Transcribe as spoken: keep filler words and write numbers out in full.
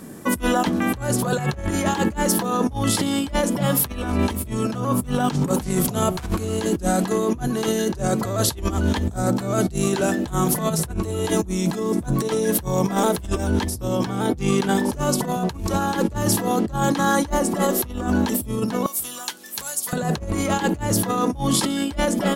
Feel up, voice for Liberia, guys for Mushin, yes, then feel up. If you know, feel up, but if not, package, I go manage, I go shima, I go dealer. And for Saturday, we go party for my villa, so my dinner. Just for Puja, guys for Ghana, yes, then feel up. If you know, feel up, voice for Liberia, guys for Mushin, yes, then